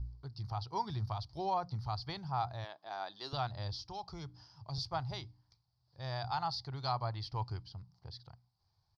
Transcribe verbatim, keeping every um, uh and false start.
din fars onkel, din fars bror, din fars ven har, er, er lederen af Storkøb, og så spørger han, hey, uh, Anders, skal du ikke arbejde i Storkøb som flæskesteg?